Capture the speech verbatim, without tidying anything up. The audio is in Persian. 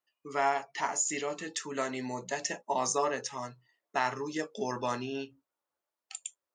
و تأثیرات طولانی مدت آزارتان بر روی قربانی